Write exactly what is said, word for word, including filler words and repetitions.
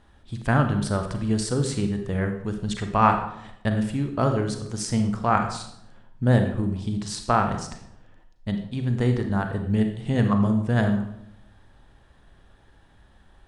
He found himself to be associated there with Mister Bott and a few others of the same class, men whom he despised, and even they did not admit him among them.